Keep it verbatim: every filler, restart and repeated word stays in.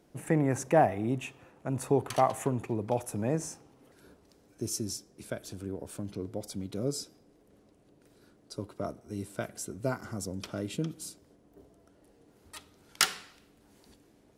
Phineas Gage and talk about frontal lobotomies. This is effectively what a frontal lobotomy does. Talk about the effects that that has on patients.